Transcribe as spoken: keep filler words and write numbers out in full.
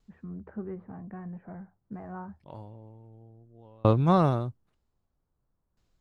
什么特别喜欢干的事儿没了？哦，我嘛，